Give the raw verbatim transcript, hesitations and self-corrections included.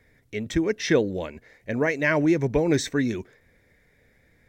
into a chill one. And right now we have a bonus for you.